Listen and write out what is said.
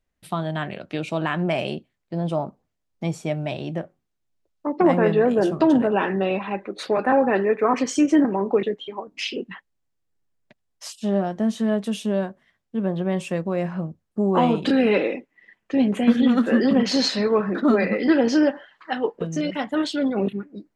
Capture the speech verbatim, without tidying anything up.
放在那里了，比如说蓝莓，就那种那些莓的啊，但我感觉蔓越莓什冷冻的么之类的。蓝莓还不错，但我感觉主要是新鲜的芒果就挺好吃的。是，但是就是日本这边水果也很哦，贵。对，对，你在日本，日本是水果很贵，日本是，哎，我我最近真的。看他们是不是那种什么一